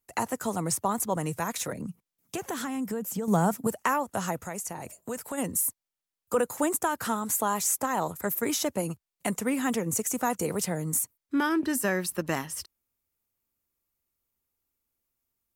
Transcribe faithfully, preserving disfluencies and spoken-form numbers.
ethical and responsible manufacturing. Get the high-end goods you'll love without the high price tag with Quince. Go to quince.com slash style for free shipping and three sixty-five day returns. Mom deserves the best.